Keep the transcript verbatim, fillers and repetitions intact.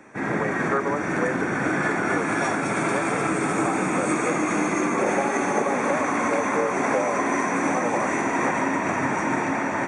Wind turbulence, wind